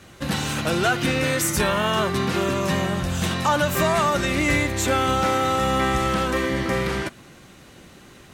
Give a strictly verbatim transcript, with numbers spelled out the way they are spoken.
A lucky stumble on a four-leaf chart.